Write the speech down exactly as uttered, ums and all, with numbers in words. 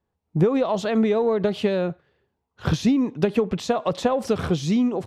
Wil je als mbo'er dat je gezien, dat je op hetzelfde gezien of